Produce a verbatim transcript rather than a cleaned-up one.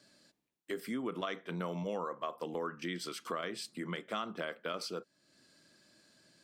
If you would like to know more about the Lord Jesus Christ, you may contact us at